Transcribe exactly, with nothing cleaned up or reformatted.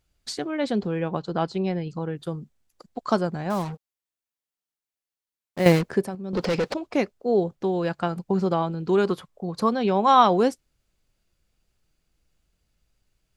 시뮬레이션 돌려가지고 나중에는 이거를 좀 극복하잖아요. 네, 그 장면도 되게 통쾌했고, 또 약간 거기서 나오는 노래도 좋고, 저는 영화 오에스티